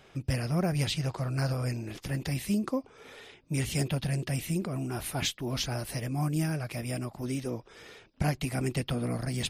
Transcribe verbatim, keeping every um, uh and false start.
emperador, había sido coronado en el treinta y cinco, mil ciento treinta y cinco, en una fastuosa ceremonia a la que habían acudido prácticamente todos los reyes